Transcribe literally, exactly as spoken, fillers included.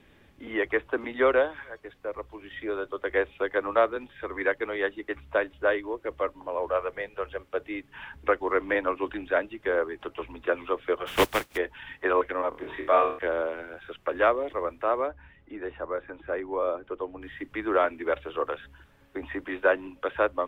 I aquesta millora, aquesta reposició de tota aquesta canonada ens servirà que no hi hagi aquells talls d'aigua que, per, malauradament, doncs, hem patit recurrentment els últims anys i que bé, tots els mitjans us heu fet ressò perquè era la canonada principal que s'espatllava, rebentava i deixava sense aigua tot el municipi durant diverses hores. A principis d'any passat vam